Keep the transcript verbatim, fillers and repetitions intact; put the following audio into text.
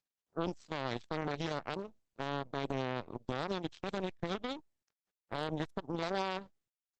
Und zwar, ich fange mal hier an, äh, bei der Dame mit Stefanie Kölbe. Ähm, jetzt kommt ein langer